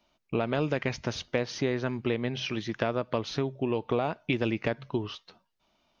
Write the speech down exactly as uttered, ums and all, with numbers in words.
La mel d'aquesta espècie és àmpliament sol·licitada pel seu color clar i delicat gust.